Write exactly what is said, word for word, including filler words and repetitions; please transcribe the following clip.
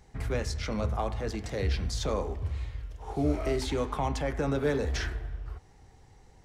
Question without hesitation. So, who is your contact in the village?